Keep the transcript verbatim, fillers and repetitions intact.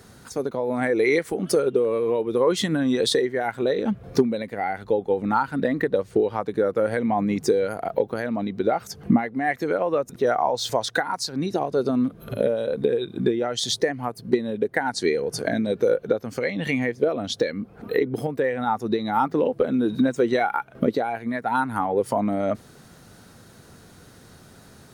Wat ik al een hele eer vond uh, door Robert Roosjen een zeven jaar geleden. Toen ben ik er eigenlijk ook over na gaan denken. Daarvoor had ik dat helemaal niet, uh, ook helemaal niet bedacht. Maar ik merkte wel dat je als vast kaatser niet altijd een, uh, de, de juiste stem had binnen de kaatswereld. En het, uh, dat een vereniging heeft wel een stem. Ik begon tegen een aantal dingen aan te lopen. En uh, net wat je, wat je eigenlijk net aanhaalde van... Uh,